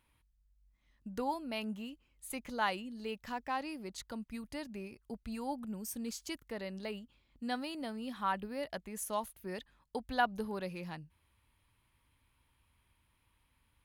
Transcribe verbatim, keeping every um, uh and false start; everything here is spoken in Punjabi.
ਦੋ ਮਹਿੰਗੀ ਸਿਖਲਾਈ ਲੇਖਾਕਾਰੀ ਵਿੱਚ ਕੰਪਿਊਟਰ ਦੇ ਉਪਯੋਗ ਨੂੰ ਸੁਨਿਸ਼ਚਿਤ ਕਰਨ ਲਈ ਨਵੇਂ ਨਵੇਂ ਹਾਰਡਵੇਅਰ ਅਤੇ ਸਾਫਟਵੇਅਰ ਉਪਲਬਧ ਹੋ ਰਹੇ ਹਨ।